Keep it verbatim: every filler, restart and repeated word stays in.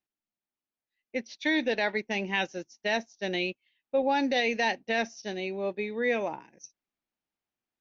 It's true that everything has its destiny, but one day that destiny will be realized.